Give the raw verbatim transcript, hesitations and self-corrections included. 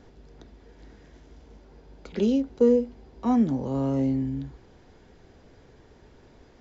клипы онлайн